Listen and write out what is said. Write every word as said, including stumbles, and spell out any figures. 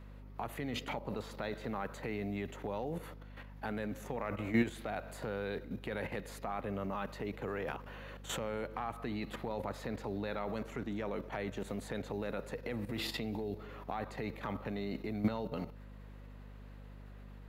I finished top of the state in I T in year twelve, and then thought I'd use that to get a head start in an I T career. So after year twelve, I sent a letter, I went through the yellow pages and sent a letter to every single I T company in Melbourne.